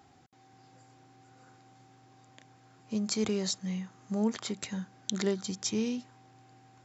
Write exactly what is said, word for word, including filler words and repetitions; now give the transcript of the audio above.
интересные мультики для детей